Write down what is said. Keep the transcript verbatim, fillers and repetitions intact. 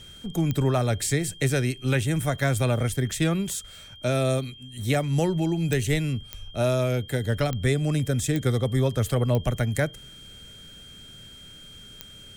controlar l'accés? És a dir, la gent fa cas de les restriccions, eh, hi ha molt volum de gent eh, que, que, clar, ve amb una intenció i que de cop i volta es troben al parc tancat.